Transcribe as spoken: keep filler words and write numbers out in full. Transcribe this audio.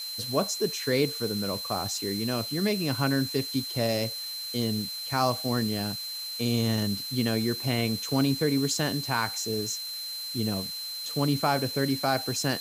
What's the trade for the middle class here? You know, if you're making one hundred fifty K in California and, you know, you're paying twenty, thirty percent in taxes, you know, twenty-five to thirty-five percent